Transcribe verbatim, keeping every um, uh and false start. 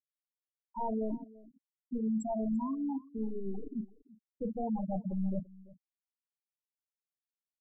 A ver, sin saber nada, ¿qué, qué podemos aprender?